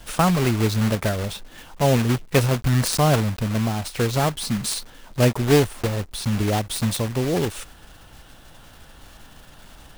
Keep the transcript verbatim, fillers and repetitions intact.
family was in the garret, only it had been silent in the master's absence, like wolf whelps in the absence of the wolf.